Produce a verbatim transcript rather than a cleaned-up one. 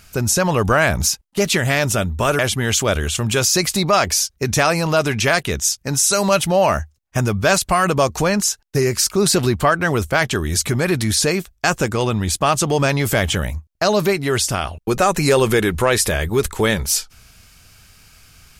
than similar brands. Get your hands on butter cashmere sweaters from just sixty bucks, Italian leather jackets, and so much more. And the best part about Quince, they exclusively partner with factories committed to safe, ethical, and responsible manufacturing. Elevate your style without the elevated price tag with Quince.